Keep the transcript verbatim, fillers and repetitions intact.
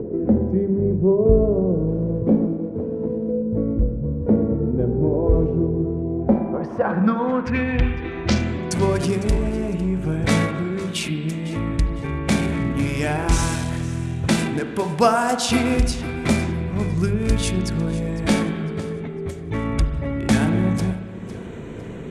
Ти мій Бог, не можу осягнути твоєї величі, ніяк не побачить обличчя твоє.